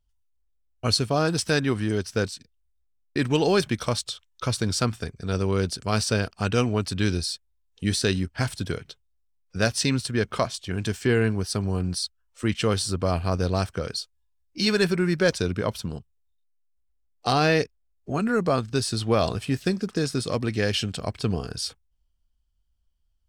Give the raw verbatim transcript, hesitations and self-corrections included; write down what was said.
Oh, so if I understand your view, it's that it will always be cost costing something. In other words, if I say, I don't want to do this, you say you have to do it. That seems to be a cost. You're interfering with someone's free choices about how their life goes. Even if it would be better, it would be optimal. I wonder about this as well. If you think that there's this obligation to optimize,